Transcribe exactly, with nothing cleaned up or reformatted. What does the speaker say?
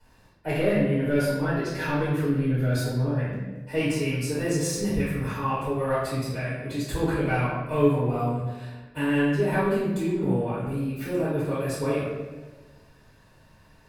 Again, Universal Mind. It's coming from Universal Mind. Hey team, so there's a snippet from the heart of what we're up to today, which is talking about overwhelm and yeah, how we can do more and be feel like we've got less weight on.